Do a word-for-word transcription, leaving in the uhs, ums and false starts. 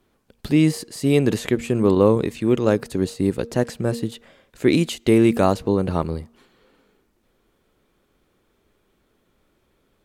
Please see in the description below if you would like to receive a text message for each daily gospel and homily.